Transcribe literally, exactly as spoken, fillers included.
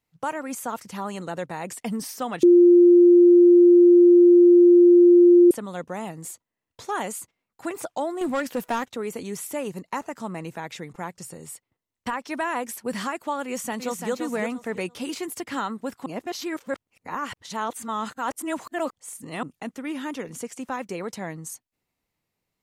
buttery soft Italian leather bags, and so much similar brands. Plus, Quince only works with factories that use safe and ethical manufacturing practices. Pack your bags with high-quality essentials, essentials you'll be wearing for vacations to come with Quince. And three hundred sixty-five day returns.